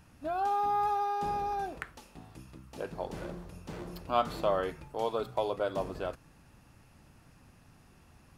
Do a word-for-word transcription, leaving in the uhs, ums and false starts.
No! Dead polar bear. I'm sorry for all those polar bear lovers out there.